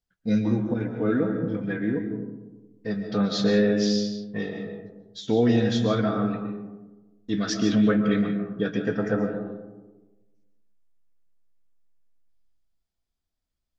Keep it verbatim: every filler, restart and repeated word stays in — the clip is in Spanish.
un grupo del pueblo donde vivo. Entonces, eh, estuvo bien, estuvo agradable. Y más que hizo un buen clima. ¿Y a ti qué tal te fue?